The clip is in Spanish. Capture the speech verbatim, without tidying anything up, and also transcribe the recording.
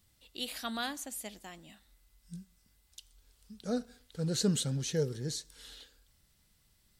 y jamás hacer daño.